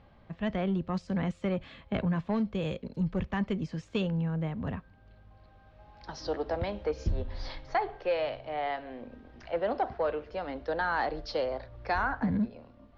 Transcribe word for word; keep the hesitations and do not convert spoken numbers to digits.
fratelli possono essere eh, una fonte importante di sostegno, Deborah. Assolutamente sì. Sai che ehm, è venuta fuori ultimamente una ricerca mm-hmm. di